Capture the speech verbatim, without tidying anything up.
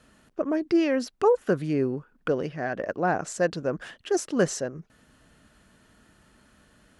But my dears, both of you, Billy had at last said to them, just listen.